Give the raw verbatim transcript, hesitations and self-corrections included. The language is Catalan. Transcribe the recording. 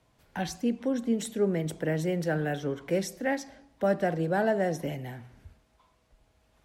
Els tipus d'instruments presents en les orquestres pot arribar a la desena.